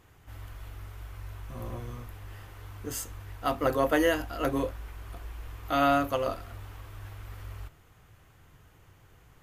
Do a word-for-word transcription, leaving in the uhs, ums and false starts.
Oh. Terus lagu apa aja? Lagu uh, kalau